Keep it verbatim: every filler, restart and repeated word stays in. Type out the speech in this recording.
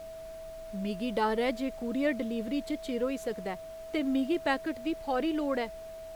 मिगी डर ऐ जे कूरियर डलीवरी च चिर होई सकदा ऐ, ते मिगी पैकट दी फौरी लोड़ ऐ।